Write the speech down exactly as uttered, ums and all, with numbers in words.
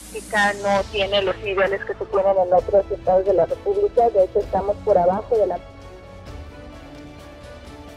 no tiene los niveles que se tienen en otros estados de la República. De hecho, estamos por abajo de la